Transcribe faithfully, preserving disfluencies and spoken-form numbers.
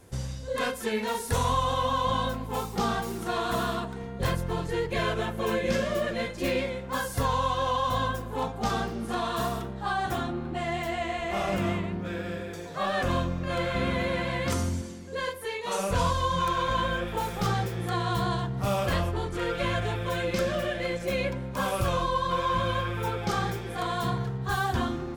Let's sing a song for Kwanzaa. Let's pull together for unity. A song for Kwanzaa. Harambee, Harambee, Harambee. Let's sing a song for Kwanzaa. Let's pull together for unity. A song for Kwanzaa. Harambee.